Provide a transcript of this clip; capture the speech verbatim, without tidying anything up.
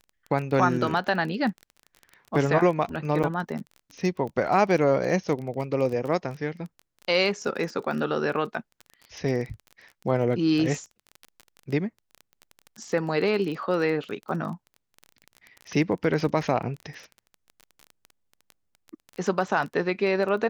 Cuando Cuando el... matan a Negan. O Pero no sea, lo, ma- no es no que lo lo... maten. Sí, po, pero... Ah, pero eso, como cuando lo derrotan, ¿cierto? Eso, eso, cuando lo derrotan. Sí. Bueno, lo... Y es... s- Dime. se muere el hijo de Rico, ¿no? Sí, pues, pero eso pasa antes. Eso pasa antes de que derroten